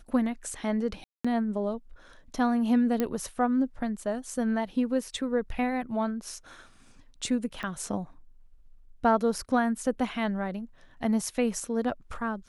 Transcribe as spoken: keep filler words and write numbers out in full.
Quinnox handed him an envelope, telling him that it was from the princess and that he was to repair at once to the castle. Baldos glanced at the handwriting, and his face lit up proudly.